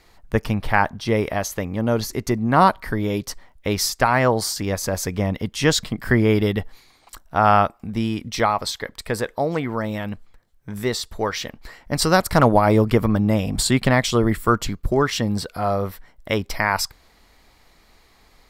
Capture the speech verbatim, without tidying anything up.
the concat J S thing. You'll notice it did not create a styles C S S again. It just created uh, the JavaScript because it only ran this portion. And so that's kind of why you'll give them a name. So you can actually refer to portions of a task.